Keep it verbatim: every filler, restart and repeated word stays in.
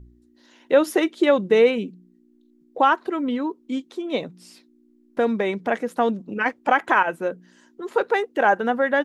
Eu sei que eu dei quatro mil e quinhentos também para questão para casa. Não foi para entrada, na verdade